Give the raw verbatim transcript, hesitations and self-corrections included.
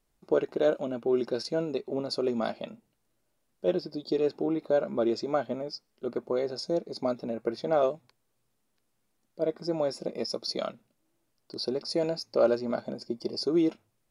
puedes crear una publicación de una sola imagen. Pero si tú quieres publicar varias imágenes, lo que puedes hacer es mantener presionado para que se muestre esta opción. Tú seleccionas todas las imágenes que quieres subir